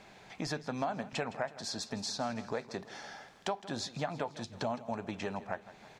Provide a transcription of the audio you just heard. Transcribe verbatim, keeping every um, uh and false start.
is at the moment general practice has been so neglected. Doctors, young doctors don't want to be general practitioners.